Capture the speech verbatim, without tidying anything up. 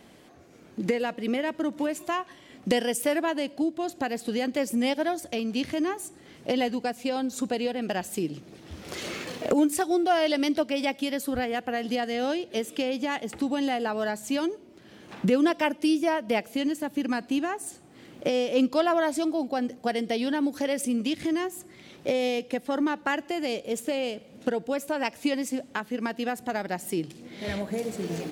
de la primera propuesta de reserva de cupos para estudiantes negros e indígenas en la educación superior en Brasil. Un segundo elemento que ella quiere subrayar para el día de hoy es que ella estuvo en la elaboración de una cartilla de acciones afirmativas eh, en colaboración con cuarenta y una mujeres indígenas eh, que forma parte de esa propuesta de acciones afirmativas para Brasil. Para mujeres indígenas.